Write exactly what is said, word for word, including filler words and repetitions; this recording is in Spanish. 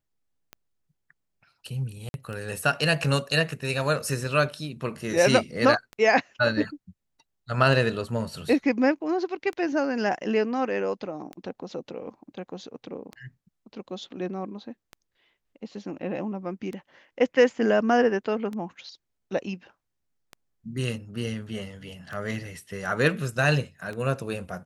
¿Qué miércoles? Está- Era que no, era que te diga, bueno, se cerró aquí porque Ya no, sí, no, era ya. la, de- la madre de los Es monstruos. que me- no sé por qué he pensado en la Leonor, era otro, otra cosa, otro, otra cosa, otro, otro coso, Leonor, no sé. Esta es un- era una vampira. Esta es la madre de todos los monstruos, la Eve. Bien, bien, bien, bien. A ver, este, a ver, pues dale, alguna te voy a empatar.